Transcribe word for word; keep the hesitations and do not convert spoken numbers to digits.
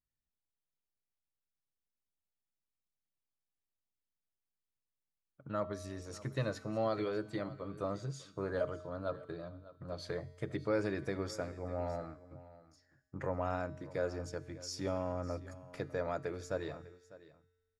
No, pues si dices que tienes como algo de tiempo, entonces podría recomendarte, no sé, qué tipo de serie te gustan, como romántica, ciencia ficción, o qué tema te gustaría.